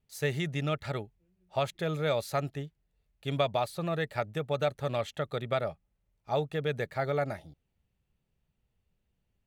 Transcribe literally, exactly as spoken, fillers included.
ସେହି ଦିନଠାରୁ ହଷ୍ଟେଲ୍‌ରେ ଅଶାନ୍ତି, କିମ୍ବା ବାସନରେ ଖାଦ୍ୟପଦାର୍ଥ ନଷ୍ଟ କରିବାର, ଆଉ କେବେ ଦେଖାଗଲା ନାହିଁ ।